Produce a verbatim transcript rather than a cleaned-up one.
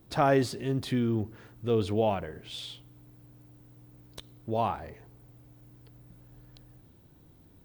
ties into those waters. Why?